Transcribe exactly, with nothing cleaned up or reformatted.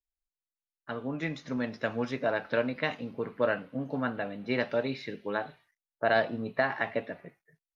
Alguns instruments de música electrònica incorporen un comandament giratori circular per a imitar aquest efecte.